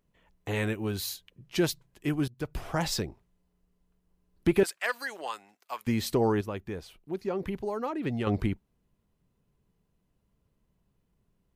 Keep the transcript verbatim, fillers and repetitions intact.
And it was just, it was depressing. Because every one of these stories like this, with young people or not even young people,